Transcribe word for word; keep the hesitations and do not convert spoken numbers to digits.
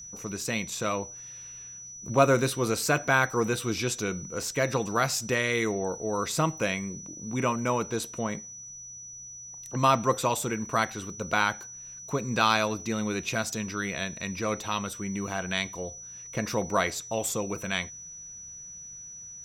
for the Saints. So whether this was a setback or this was just a, a scheduled rest day or or something, we don't know at this point. Ahmad Brooks also didn't practice with the back. Quentin Dial dealing with a chest injury, and, and Joe Thomas we knew had an ankle. Kentrell Brice also with an ankle.